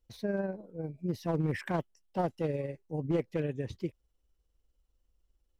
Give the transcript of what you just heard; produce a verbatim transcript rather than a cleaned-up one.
Mi s-au mișcat toate obiectele de sticlă.